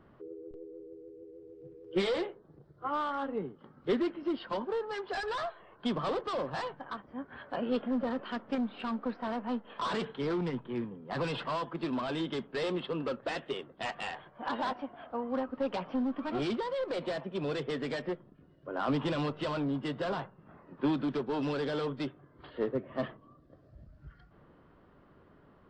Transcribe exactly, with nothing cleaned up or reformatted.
কে? আরে এ দেখছি শহরের মেম সাহেব না? কি ভালো তো? হ্যাঁ আচ্ছা, এখানে যারা থাকতেন শঙ্কর সারা ভাই? আরে কেউ নেই কেউ নেই, এখন সব কিছুর মালিক এই প্রেম সুন্দর প্যাটেল। আচ্ছা ওরা কোথায় গেছে হতে পারে? এই জানে বেঁচে আছে কি মরে হেজে গেছে। বলে আমি কিনা মরছি আমার নিজের জ্বালায়, দু দুটো বউ মরে গেল অবধি।